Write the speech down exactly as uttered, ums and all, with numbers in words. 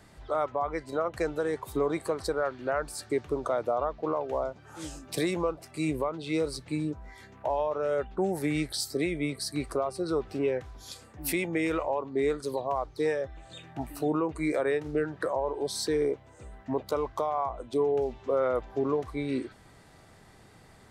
बाग जना के अंदर एक फ्लोरिकल्चर एंड लैंडस्केपिंग का इदारा खुला हुआ है, थ्री मंथ की, वन ईयर्स की और टू वीक्स थ्री वीक्स की क्लासेस होती हैं। फीमेल और मेल्स वहाँ आते हैं, फूलों की अरेंजमेंट और उससे मुतल्लिका जो फूलों की